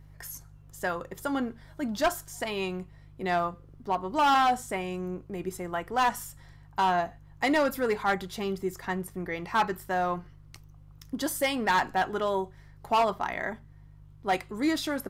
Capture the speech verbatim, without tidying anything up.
So if someone, like, just saying, you know, blah, blah, blah, saying, maybe say like less, uh, I know it's really hard to change these kinds of ingrained habits, though. Just saying that, that little qualifier, like, reassures the